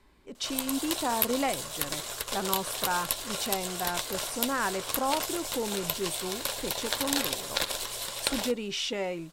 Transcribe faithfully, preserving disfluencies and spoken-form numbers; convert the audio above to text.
ci invita a rileggere la nostra vicenda personale proprio come Gesù fece con loro. Suggerisce il